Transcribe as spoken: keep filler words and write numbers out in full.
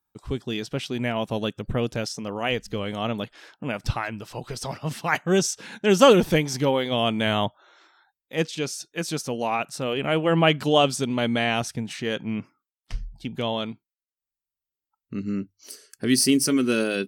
quickly, especially now with all like the protests and the riots going on. I'm like, I don't have time to focus on a virus. There's other things going on now. It's just, it's just a lot. So, you know, I wear my gloves and my mask and shit and keep going. Mm-hmm. Have you seen some of the